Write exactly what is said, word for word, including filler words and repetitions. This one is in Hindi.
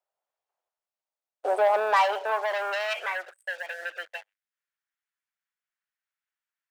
जो हम नाइट वो करेंगे, नाइट स्टे करेंगे, ठीक है।